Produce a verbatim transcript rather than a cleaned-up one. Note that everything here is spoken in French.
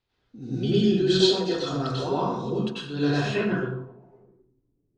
mille deux cent quatre-vingt-trois route de la Fennerie